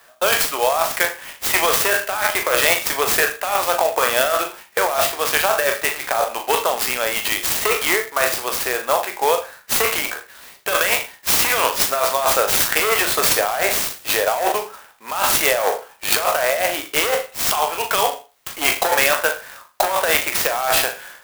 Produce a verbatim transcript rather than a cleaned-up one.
antes do Oscar. Se você está aqui com a gente, se você está nos acompanhando, eu acho que você já deve ter ficado no botãozinho aí de seguir, mas se você não clicou, você clica. Também siga-nos nas nossas redes sociais, Geraldo, Maciel, J R e Salve Lucão, e comenta, conta aí o que, que você acha